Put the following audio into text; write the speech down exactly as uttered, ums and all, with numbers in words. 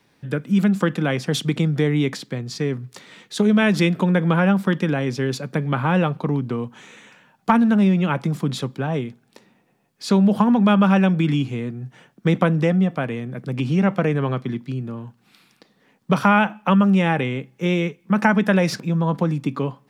that even fertilizers became very expensive. So imagine kung nagmahal ang fertilizers at nagmahal ang krudo, paano na ngayon yung ating food supply? So mukhang magmamahal ang bilihin, may pandemya pa rin at naghihirap pa rin ang mga Pilipino. Baka ang mangyari, eh, makapitalize yung mga politiko